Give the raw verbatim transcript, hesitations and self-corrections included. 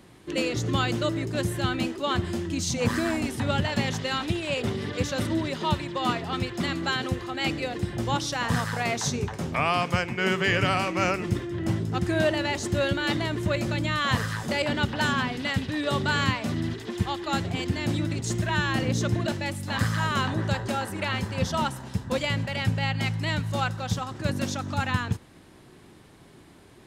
Majd dobjuk össze, amink van, kissé kőízű a leves, de a miénk, és az új havi baj, amit nem bánunk, ha megjön, vasárnapra esik. Ámen, nővér, ámen. A kőlevestől már nem folyik a nyál, de jön a bláj, nem bű a báj. Akad egy nem Judit strál, és a Budapestlem H mutatja az irányt, és azt, hogy ember embernek nem farkas, ha közös a karám.